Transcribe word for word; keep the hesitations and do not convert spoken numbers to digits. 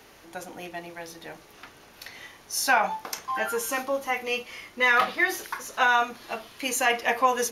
it doesn't leave any residue. So that's a simple technique. Now here's um, a piece, I, I call this